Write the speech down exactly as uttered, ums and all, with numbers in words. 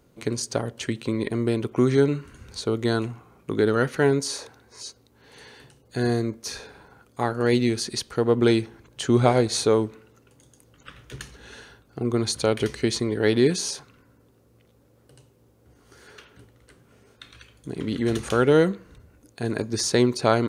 You can start tweaking the ambient occlusion. So again, look at the reference, and our radius is probably too high, so I'm gonna start decreasing the radius, maybe even further, and at the same time